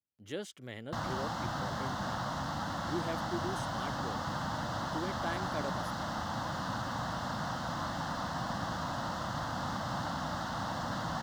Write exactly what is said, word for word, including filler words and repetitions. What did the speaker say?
Just मेहनत घेवप important ना. You have two do smart work. तुवें टायम काडप आसता.